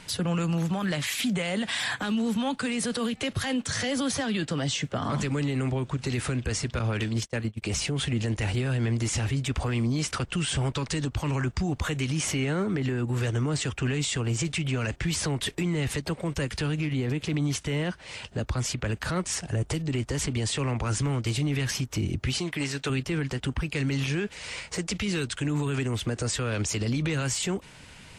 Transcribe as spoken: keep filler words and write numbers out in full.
selon le mouvement de la Fidèle, un mouvement que les autorités prennent très au sérieux, Thomas Chupin. En témoignent les nombreux coups de téléphone passés par le ministère de l'Éducation, celui de l'Intérieur et même des services du Premier ministre. Tous ont tenté de prendre le pouls auprès des lycéens, mais le gouvernement a surtout l'œil sur les étudiants. La puissante U N E F est en contact régulier avec les ministères. La principale crainte à la tête de l'État, c'est bien sûr l'embrasement des universités. Et puis signe que les autorités veulent à tout prix calmer le jeu, cet épisode que nous vous révélons ce matin sur R M C, la Libération